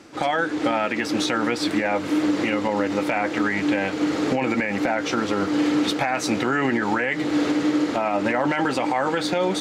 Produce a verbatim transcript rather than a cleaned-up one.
car uh, to get some service if you have, you know, go right to the factory to one of the manufacturers, or just passing through in your rig. Uh, they are members of Harvest Host.